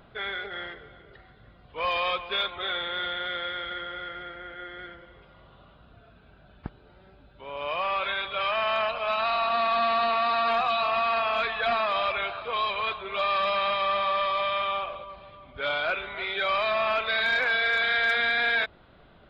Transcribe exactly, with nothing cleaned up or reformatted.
فاطمه باردا یار خود را در میان